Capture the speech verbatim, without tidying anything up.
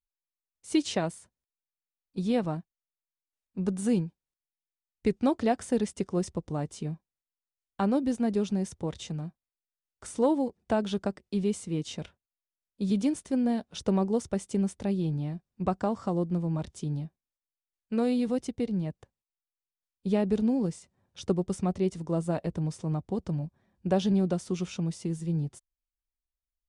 Сейчас. Ева. Бдзынь. Пятно кляксы растеклось по платью. Оно безнадежно испорчено. К слову, так же, как и весь вечер. Единственное, что могло спасти настроение – бокал холодного мартини. Но и его теперь нет. Я обернулась, чтобы посмотреть в глаза этому слонопотому, даже не удосужившемуся извиниться.